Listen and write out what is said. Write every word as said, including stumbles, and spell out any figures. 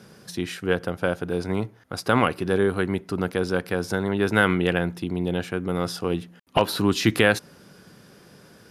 Ezt is véltem felfedezni. Aztán majd kiderül, hogy mit tudnak ezzel kezdeni, hogy ez nem jelenti minden esetben az, hogy abszolút siker.